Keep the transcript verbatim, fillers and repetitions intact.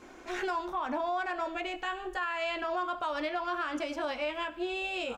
น้องขอโทษนะน้องไม่ได้ตั้งใจน้องวางกระเป๋าไว้ในโรงอาหารเฉยๆเองอะพี่